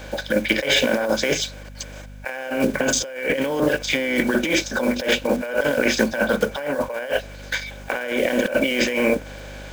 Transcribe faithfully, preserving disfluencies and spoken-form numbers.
often imputation analyses. Um, and so in order to reduce the computational burden, at least in terms of the time required, I ended up using